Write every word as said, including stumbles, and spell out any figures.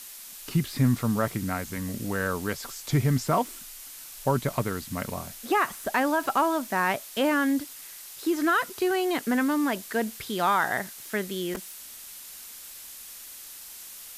keeps him from recognizing where risks to himself or to others might lie. Yes, I love all of that. And he's not doing, at minimum, like good P R for these